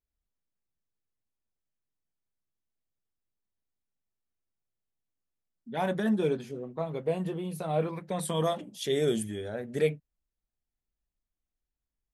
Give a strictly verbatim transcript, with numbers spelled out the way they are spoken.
Yani ben de öyle düşünüyorum kanka. Bence bir insan ayrıldıktan sonra şeyi özlüyor ya. Direkt